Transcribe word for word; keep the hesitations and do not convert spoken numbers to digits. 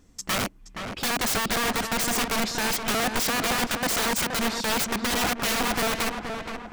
Ποιο είναι το σύμπτωμα αυτής της εποχής, ποιο είναι το σύμπτωμα αυτής της εποχής, ποιο είναι το